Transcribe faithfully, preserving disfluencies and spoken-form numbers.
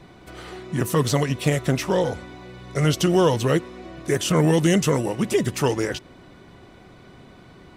You're focused on what you can't control. And there's two worlds, right? The external world, the internal world. We can't control the external.